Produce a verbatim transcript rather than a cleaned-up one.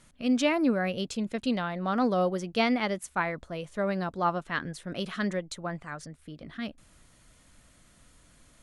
In January eighteen fifty-nine, Mauna Loa was again at its fire play, throwing up lava fountains from eight hundred to one thousand feet in height.